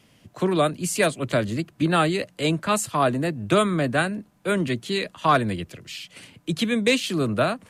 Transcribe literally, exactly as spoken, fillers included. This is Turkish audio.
kurulan İSİAD Otelcilik binayı enkaz haline dönmeden önceki haline getirmiş. iki bin beş yılında